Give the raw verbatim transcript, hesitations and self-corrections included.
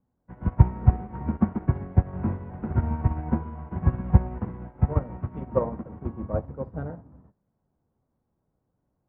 Morning, Steve Bowen from P G Bicycle Center.